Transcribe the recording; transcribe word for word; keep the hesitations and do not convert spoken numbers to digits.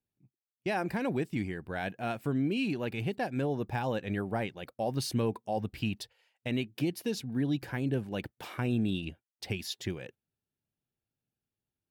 Yeah, I'm kind of with you here, Brad. Uh, for me, like I hit that middle of the palate and you're right, like all the smoke, all the peat, and it gets this really kind of like piney taste to it.